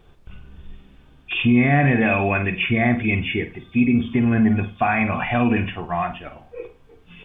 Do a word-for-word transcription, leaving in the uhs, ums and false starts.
Canada won the championship, defeating Finland in the final, held in Toronto.